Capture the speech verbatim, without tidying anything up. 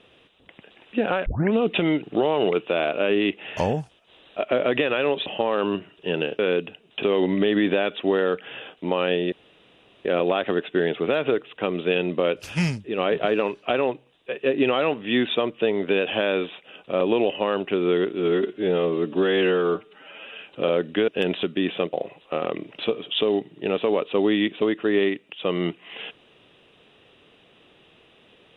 Yeah, I don't know what's wrong with that. I oh, I, again, I don't see harm in it. So maybe that's where my uh, lack of experience with ethics comes in. But you know, I, I don't, I don't, you know, I don't view something that has a little harm to the, the you know, the greater uh, good and to be simple. Um, so, so you know, so what? So we, so we create some.